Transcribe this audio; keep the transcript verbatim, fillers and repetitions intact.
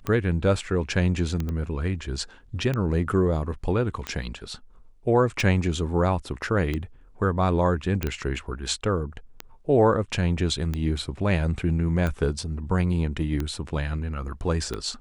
Great industrial changes in the Middle Ages generally grew out of political changes, or of changes of routes of trade whereby large industries were disturbed, or of changes in the use of land through new methods and the bringing into use of land in other places.